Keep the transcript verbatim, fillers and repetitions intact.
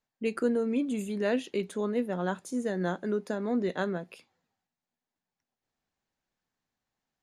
L'économie du village est tournée vers l'artisanat, notamment des hamacs.